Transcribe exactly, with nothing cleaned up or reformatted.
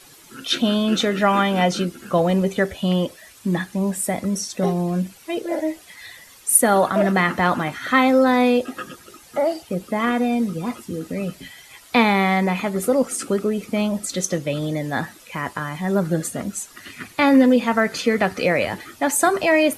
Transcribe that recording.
change your drawing as you go in with your paint. Nothing's set in stone. Right, River? So I'm going to map out my highlight. Get that in. Yes, you agree. And I have this little squiggly thing. It's just a vein in the cat eye. I love those things. And then we have our tear duct area. Now some areas